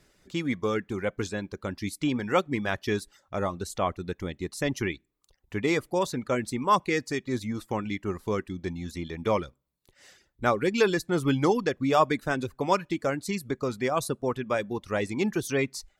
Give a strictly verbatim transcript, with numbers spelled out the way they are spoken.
Kiwi bird to represent the country's team in rugby matches around the start of the twentieth century. Today, of course, in currency markets, it is used fondly to refer to the New Zealand dollar. Now, regular listeners will know that we are big fans of commodity currencies because they are supported by both rising interest rates